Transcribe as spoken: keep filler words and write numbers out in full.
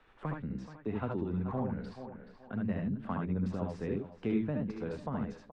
Frightened, they huddled in the corners, and then, finding themselves safe, gave vent to their spite.